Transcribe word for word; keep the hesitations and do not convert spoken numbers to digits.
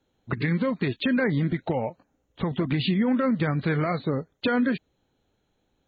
그등족대 친다 인비고 속도 계시 용정 장세 라서 짠데